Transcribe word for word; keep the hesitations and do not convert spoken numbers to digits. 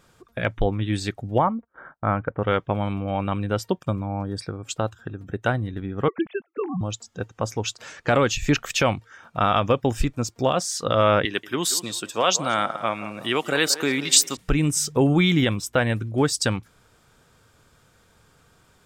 Apple Music One, которая, по-моему, нам недоступна, но если вы в Штатах или в Британии или в Европе, можете это послушать. Короче, фишка в чем? В Apple Fitness Plus или Plus, не суть важно, его королевское величество принц Уильям станет гостем